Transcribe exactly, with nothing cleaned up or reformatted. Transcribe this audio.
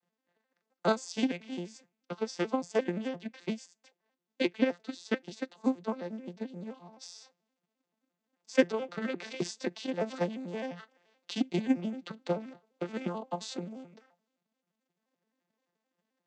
Ainsi l'Église, recevant sa lumière du Christ, éclaire tous ceux qui se trouvent dans la nuit de l'ignorance. C'est donc le Christ qui est la vraie lumière, qui illumine tout homme venant en ce monde.